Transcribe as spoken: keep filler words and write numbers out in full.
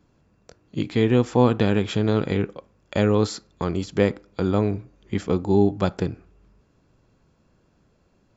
IT carried four directional arrow arrows on its back along with A go button